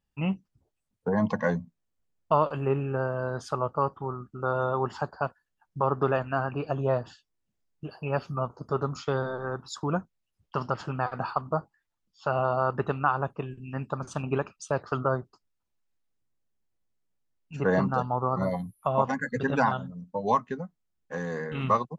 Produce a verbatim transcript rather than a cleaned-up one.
يعني فهمتك، ايوه. اه للسلطات وال- والفاكهة برضو، لأنها دي ألياف. الألياف ما بتتهضمش بسهولة، تفضل في المعدة حبة، فبتمنع لك إن أنت مثلا يجيلك إمساك في الدايت. دي بتمنع فهمتك، الموضوع ده. اه. هو اه فانت كاتب لي بتمنع. على فوار كده، آه مم. باخده.